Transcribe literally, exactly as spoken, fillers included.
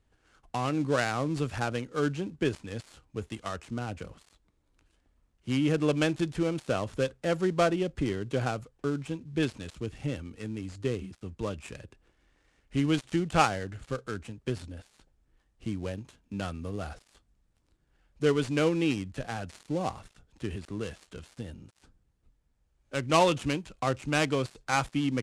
on grounds of having urgent business with the Archmagos. He had lamented to himself that everybody appeared to have urgent business with him in these days of bloodshed. He was too tired for urgent business. He went none the less. There was no need to add sloth to his list of sins. Acknowledgment, Archmagos Aphi